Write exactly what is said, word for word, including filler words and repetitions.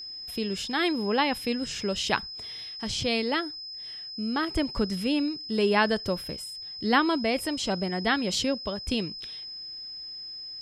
אפילו שניים ואולי אפילו שלושה. השאלה, מה אתם כותבים ליד הטופס? למה בעצם שהבן אדם ישאיר פרטים?